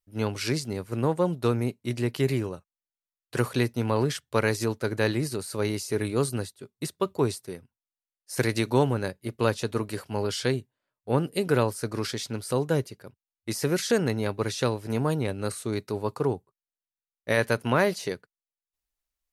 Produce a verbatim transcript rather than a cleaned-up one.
днем жизни в новом доме и для Кирилла. Трехлетний малыш поразил тогда Лизу своей серьезностью и спокойствием. Среди гомона и плача других малышей он играл с игрушечным солдатиком и совершенно не обращал внимания на суету вокруг. «Этот мальчик...»